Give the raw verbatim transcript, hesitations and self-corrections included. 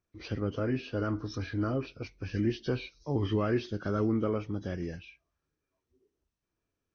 observatoris seran professionals, especialistes o usuaris de cada un de les matèries.